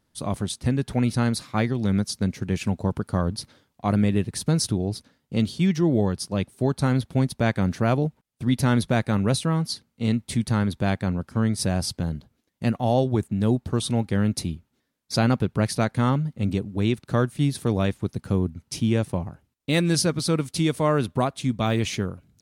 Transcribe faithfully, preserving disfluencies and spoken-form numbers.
offers ten to twenty times higher limits than traditional corporate cards, automated expense tools, and huge rewards like four times points back on travel, three times back on restaurants, and two times back on recurring SaaS spend. And all with no personal guarantee. Sign up at Brex dot com and get waived card fees for life with the code T F R. And this episode of T F R is brought to you by Assure.